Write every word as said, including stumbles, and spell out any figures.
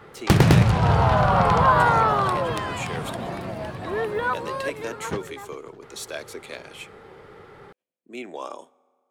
And they take that trophy photo with the stacks of cash. Meanwhile,